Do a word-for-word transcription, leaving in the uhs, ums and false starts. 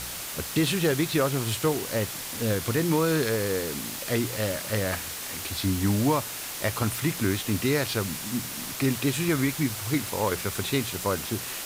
Og det synes jeg er vigtigt også at forstå, at øh, på den måde øh, er, er, er kan sige, jura af konfliktløsning, det er altså, det, det synes jeg virkelig helt for år efter fortjeneste for altid.